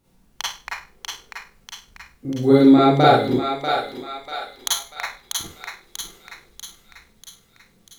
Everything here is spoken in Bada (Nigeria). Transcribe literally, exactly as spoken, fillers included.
Guema batu